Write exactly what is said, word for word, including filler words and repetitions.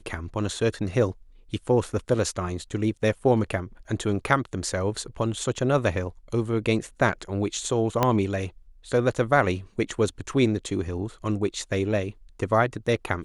camp on a certain hill, he forced the Philistines to leave their former camp and to encamp themselves upon such another hill over against that on which Saul's army lay, so that a valley which was between the two hills on which they lay divided their camp